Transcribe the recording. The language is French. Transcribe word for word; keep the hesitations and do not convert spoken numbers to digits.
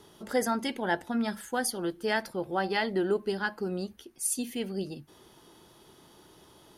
Représenté pour la première fois sur le Théâtre Royal de l'Opéra-Comique, six février.